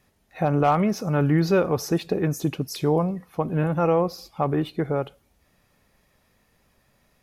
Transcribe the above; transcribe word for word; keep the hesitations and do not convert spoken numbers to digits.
Herrn Lamys Analyse aus Sicht der Institution, von innen heraus, habe ich gehört.